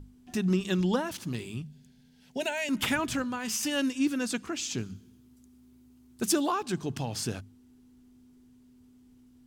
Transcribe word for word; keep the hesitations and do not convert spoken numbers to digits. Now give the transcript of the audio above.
did me and left me when I encounter my sin even as a Christian. That's illogical, Paul said.